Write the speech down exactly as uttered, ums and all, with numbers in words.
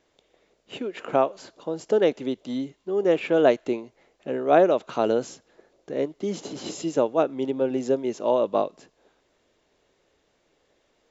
huge crowds constant activity no natural lighting and a riot of colours the antithesis of what minimalism is all about